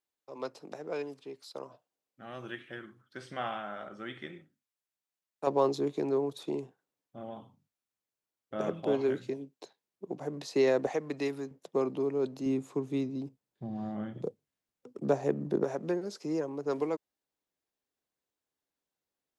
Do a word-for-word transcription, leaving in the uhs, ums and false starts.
عامةً باحب أغاني دريك الصراحة. آه دريك حلو، بتسمع The Weeknd؟ طبعًا The Weeknd باموت فيه. آه، باحب فالحوار The حلو. Weeknd وباحب سيا، باحب ديفيد برضه اللي هو دي فور في دي. آه. باحب باحب ناس كتير عامةً باقول لك